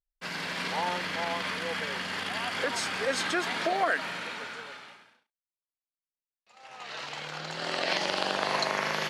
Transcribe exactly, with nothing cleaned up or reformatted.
Long, long wheelbase. It's, it's just porn.